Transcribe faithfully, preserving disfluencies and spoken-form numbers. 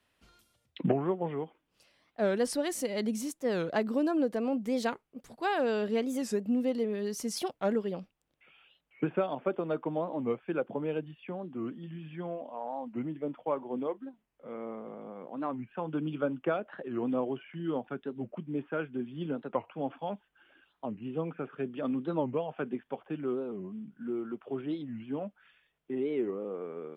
Bonjour, bonjour. Euh, la soirée, c'est- elle existe euh, à Grenoble notamment déjà. Pourquoi euh, réaliser cette nouvelle euh, session à Lorient? C'est ça, en fait, on a, comment, on a fait la première édition de Illusion en deux mille vingt-trois à Grenoble. Euh, on a remis ça en deux mille vingt-quatre et on a reçu en fait beaucoup de messages de villes un peu partout en France en disant que ça serait bien, en nous demandant en fait d'exporter le, le, le projet Illusion. Et euh,